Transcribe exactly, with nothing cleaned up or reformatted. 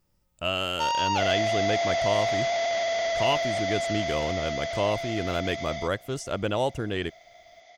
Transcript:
Uh, and then I usually make my coffee. Coffee's what gets me going. I have my coffee, and then I make my breakfast. I've been alternating